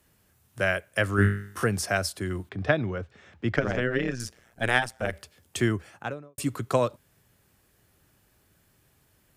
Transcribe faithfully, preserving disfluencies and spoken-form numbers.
that every prince has to contend with, because right. there is an aspect to, I don't know if you could call it